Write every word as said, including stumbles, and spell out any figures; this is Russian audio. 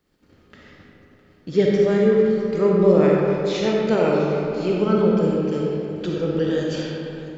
Я твою труба шантаж ебанутая ты дура блядь